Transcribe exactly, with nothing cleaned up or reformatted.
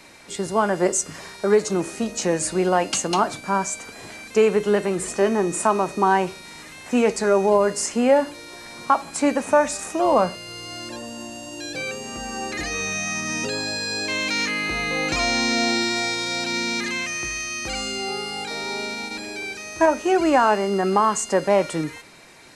which was one of its original features we liked so much, past David Livingstone and some of my theatre awards here, up to the first floor. Well, here we are in the master bedroom.